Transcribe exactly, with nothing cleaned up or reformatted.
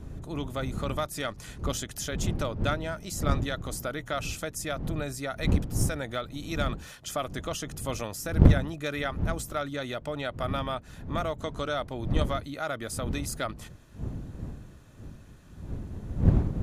Urugwaj i Chorwacja. Koszyk trzeci to Dania, Islandia, Kostaryka, Szwecja, Tunezja, Egipt, Senegal i Iran. Czwarty koszyk tworzą Serbia, Nigeria, Australia, Japonia, Panama, Maroko, Korea Południowa i Arabia Saudyjska.